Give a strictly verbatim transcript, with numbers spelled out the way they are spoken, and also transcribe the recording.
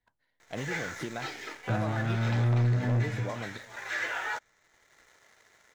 อันนี้ที่ผมคิดนะอ่แล้วตอนนั้นที่ผมไปาฟังผมก็รู้สึกว่ามัน